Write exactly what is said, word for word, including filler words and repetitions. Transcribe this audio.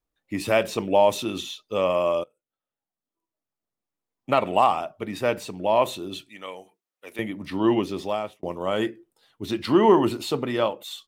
He's had some losses, uh, not a lot, but he's had some losses. You know, I think it, Drew was his last one, right? Was it Drew or was it somebody else?